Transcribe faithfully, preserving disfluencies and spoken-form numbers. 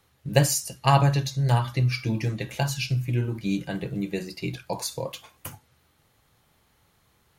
West arbeitete nach dem Studium der Klassischen Philologie an der Universität Oxford.